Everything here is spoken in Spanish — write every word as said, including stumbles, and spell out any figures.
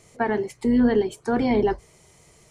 para el estudio de la historia y la